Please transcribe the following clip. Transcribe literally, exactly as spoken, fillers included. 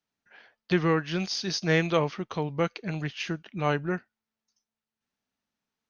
Divergence is named after Kullback and Richard Leibler.